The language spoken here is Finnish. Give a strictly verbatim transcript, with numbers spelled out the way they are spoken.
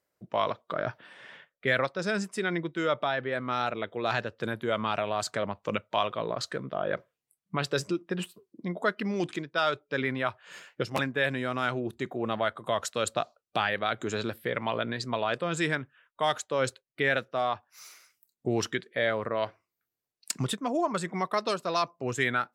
palkka ja kerrotte sen sitten siinä niin kuin työpäivien määrällä, kun lähetätte ne työmäärälaskelmat tuonne palkanlaskentaan ja mä sitä sitten tietysti niin kuin kaikki muutkin täyttelin ja jos mä olin tehnyt jonain huhtikuuna vaikka kaksitoista päivää kyseiselle firmalle, niin mä laitoin siihen kaksitoista kertaa kuusikymmentä euroa. Mutta sitten mä huomasin, kun mä katsoin sitä lappua siinä